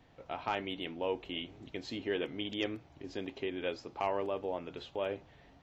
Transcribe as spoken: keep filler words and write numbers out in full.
a high, medium, low key. You can see here that medium is indicated as the power level on the display,